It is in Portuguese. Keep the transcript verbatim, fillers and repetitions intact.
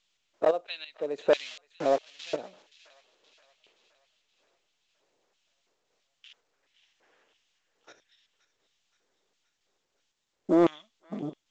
Vale a pena ir pela experiência. Vale a pena geral. Uhum.